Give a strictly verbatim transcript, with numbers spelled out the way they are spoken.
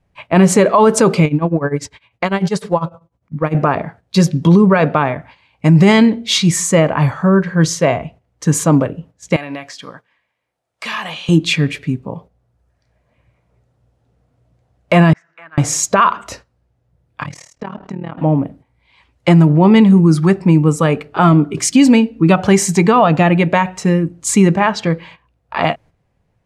And I said, oh, it's okay, no worries. And I just walked right by her, just blew right by her. And then she said, I heard her say to somebody standing next to her, God, I hate church people. And I, and I stopped. I stopped in that moment. And the woman who was with me was like, um, excuse me, we got places to go. I got to get back to see the pastor. I,